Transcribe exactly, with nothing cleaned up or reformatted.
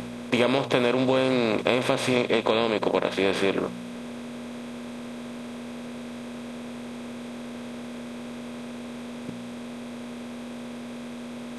digamos, tener un buen énfasis económico, por así decirlo.